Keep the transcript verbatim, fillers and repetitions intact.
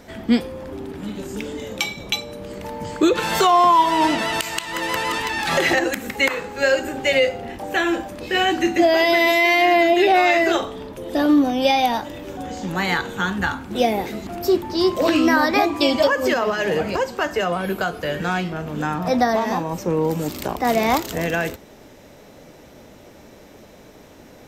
嗯，うっそー映ってる、うわ映ってる。三、三って言ってかわいそう。三も嫌や。ほんまや、三だ。嫌や。父ってなれって言って。パチは悪い。パチパチは悪かったよな、今のな。え、誰？ママはそれを思った。誰？えらい。